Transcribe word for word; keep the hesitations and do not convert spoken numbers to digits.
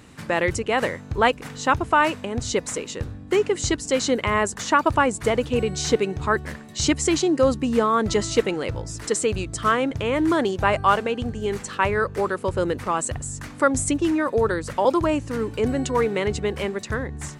better together, like Shopify and ShipStation. Think of ShipStation as Shopify's dedicated shipping partner. ShipStation goes beyond just shipping labels to save you time and money by automating the entire order fulfillment process, from syncing your orders all the way through inventory management and returns.